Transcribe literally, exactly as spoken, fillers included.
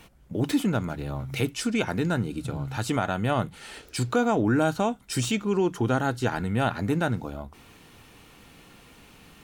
못 해준단 말이에요. 대출이 안 된다는 얘기죠. 음. 다시 말하면 주가가 올라서 주식으로 조달하지 않으면 안 된다는 거예요.